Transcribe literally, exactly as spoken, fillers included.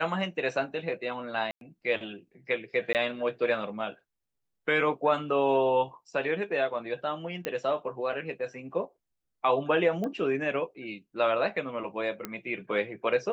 era más interesante el G T A Online que el, que el G T A en modo historia normal. Pero cuando salió el G T A, cuando yo estaba muy interesado por jugar el G T A cinco, aún valía mucho dinero y la verdad es que no me lo podía permitir, pues, y por eso